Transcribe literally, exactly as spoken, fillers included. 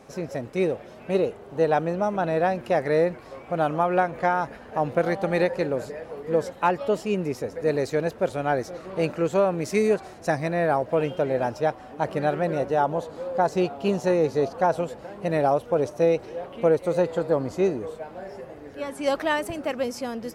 Sin sentido. Mire, de la misma manera en que agreden con arma blanca a un perrito, mire que los, los altos índices de lesiones personales e incluso de homicidios se han generado por intolerancia aquí en Armenia. Llevamos casi quince, dieciséis casos generados por, este, por estos hechos de homicidios. ¿Y ha sido clave esa intervención de